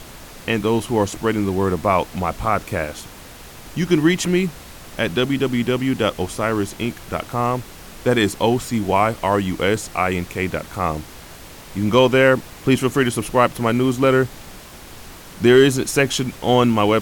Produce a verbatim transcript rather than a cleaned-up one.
and those who are spreading the word about my podcast. You can reach me at w w w dot osiris inc dot com. That is O C Y R U S I N K dot com. You can go there. Please feel free to subscribe to my newsletter. There is a section on my website